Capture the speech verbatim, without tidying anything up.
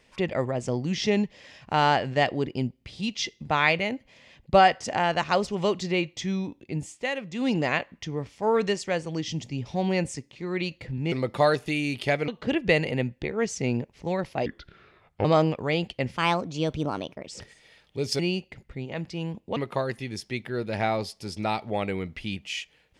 a resolution uh, that would impeach Biden. But uh, the House will vote today to, instead of doing that, to refer this resolution to the Homeland Security Committee. McCarthy, Kevin. It could have been an embarrassing floor fight among rank and file G O P lawmakers. Listen, preempting what McCarthy, the Speaker of the House, does not want to impeach